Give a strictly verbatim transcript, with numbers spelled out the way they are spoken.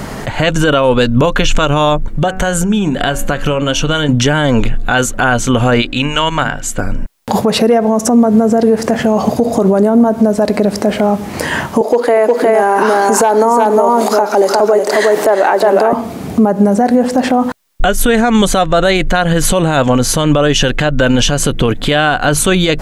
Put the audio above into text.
حفظ روابط با کشورها و تضمین از تکرار نشدن جنگ از اصلهای این نامه هستند. حقوق بشری افغانستان مد نظر گرفته شد، حقوق قربانیان مد نظر گرفته شد، حقوق زنان و حقوق اقلیت‌ها باید در اجندا مد نظر گرفته شد. از سوی هم مسوده طرح صلح افغانستان برای شرکت در نشست ترکیه از سوی یک